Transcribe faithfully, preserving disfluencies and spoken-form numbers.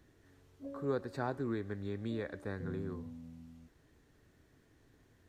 ခုတော့တခြားသူတွေမမြင်မိရဲ့အတန်ကလေးကို